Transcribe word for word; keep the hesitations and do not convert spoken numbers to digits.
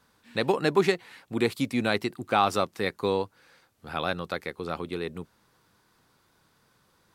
Nebo, nebo že bude chtít United ukázat jako, hele, no tak jako zahodil jednu